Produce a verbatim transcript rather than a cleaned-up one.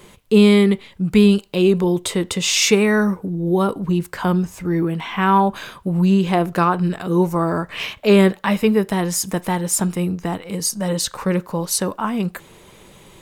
in being able to, to share what we've come through and how we have gotten over. And I think that that is, that that is something that is, that is critical. So I encourage